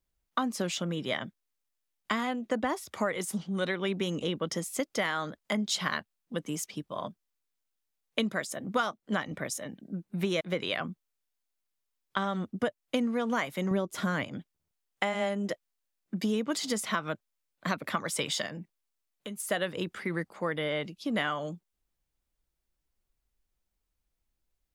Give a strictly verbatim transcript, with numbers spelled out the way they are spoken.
on social media. And the best part is literally being able to sit down and chat with these people in person. Well, not in person, via video, um, but in real life, in real time, and be able to just have a have a conversation instead of a pre-recorded, you know,